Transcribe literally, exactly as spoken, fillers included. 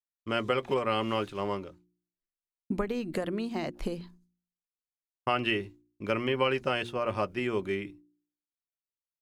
ਮੈਂ ਬਿਲਕੁਲ ਆਰਾਮ ਨਾਲ ਚਲਾਵਾਂਗਾ। ਬੜੀ ਗਰਮੀ ਹੈ ਇੱਥੇ। ਹਾਂਜੀ, ਗਰਮੀ ਵਾਲੀ ਤਾਂ ਇਸ ਵਾਰ ਹੱਦ ਹੀ ਹੋ ਗਈ।